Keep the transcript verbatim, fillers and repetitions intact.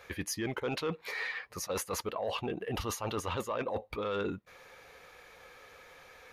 qualifizieren könnte. Das heißt, das wird auch eine interessante Sache sein, ob äh,